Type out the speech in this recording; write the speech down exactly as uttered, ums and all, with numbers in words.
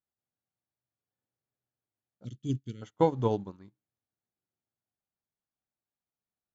Артур Пирожков долбаный.